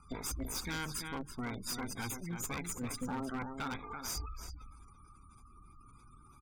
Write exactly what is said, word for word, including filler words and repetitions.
Yes, it stands both ways, such as insects and small reptiles.